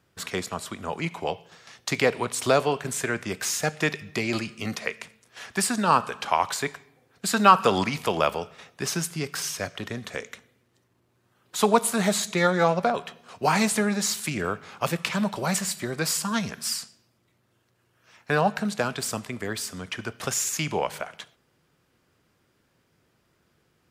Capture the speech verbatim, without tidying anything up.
this case not sweet, not equal, to get what's level considered the accepted daily intake. This is not the toxic, this is not the lethal level, this is the accepted intake. So what's the hysteria all about? Why is there this fear of a chemical? Why is this fear of this science? And it all comes down to something very similar to the placebo effect.